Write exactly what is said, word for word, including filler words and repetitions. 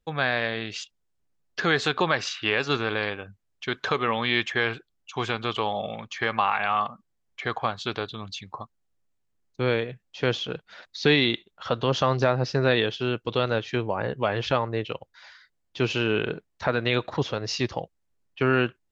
购买鞋特别是购买鞋子之类的，就特别容易缺出现这种缺码呀、缺款式的这种情况。对，确实，所以很多商家他现在也是不断的去完完善那种，就是他的那个库存系统，就是